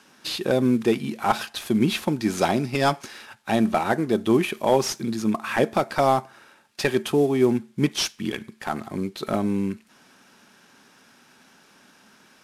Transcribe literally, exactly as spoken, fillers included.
ähm, der i acht für mich vom Design her ein Wagen, der durchaus in diesem Hypercar-Territorium mitspielen kann. Und ähm,